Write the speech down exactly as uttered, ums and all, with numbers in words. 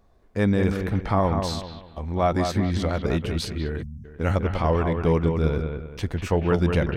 And it compounds. Um, a lot of these communities don't have the agency or they don't have the power to go to the to control where the generator